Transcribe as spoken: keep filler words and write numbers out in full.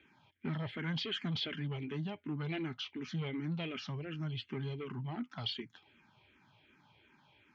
Les referències que ens arriben d'ella provenen exclusivament de les obres de l'historiador romà Tàcit.